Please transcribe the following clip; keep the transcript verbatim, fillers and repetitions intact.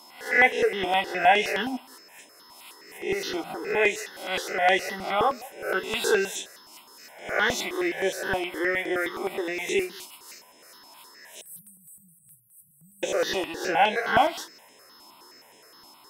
After the vaccination is a complete restoration job, but this is basically just made very, very quick and easy. As I said, it's an undercut.